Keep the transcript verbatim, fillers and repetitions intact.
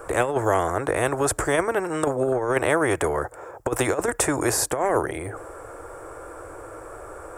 Elrond and was preeminent in the war in Eriador, but the other two Istari